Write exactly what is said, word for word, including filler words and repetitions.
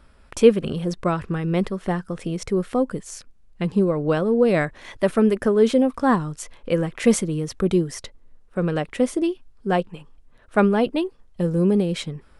Tiffany has brought my mental faculties to a focus, and you are well aware that from the collision of clouds, electricity is produced. From electricity, lightning. From lightning, illumination.